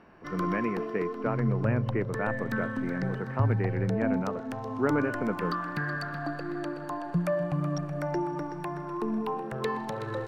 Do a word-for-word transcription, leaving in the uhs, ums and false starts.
From the many estates dotting the landscape of Apostatien was accommodated in yet another, reminiscent of those